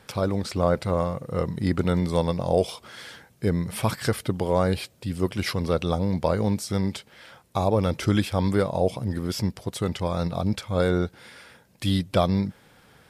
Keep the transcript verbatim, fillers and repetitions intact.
Abteilungsleiter-Ebenen, sondern auch im Fachkräftebereich, die wirklich schon seit langem bei uns sind. Aber natürlich haben wir auch einen gewissen prozentualen Anteil, die dann